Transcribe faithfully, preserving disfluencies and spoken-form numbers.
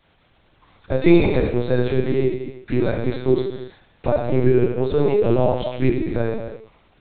I think it will essentially be like this too, but it will also need a lot of speed, like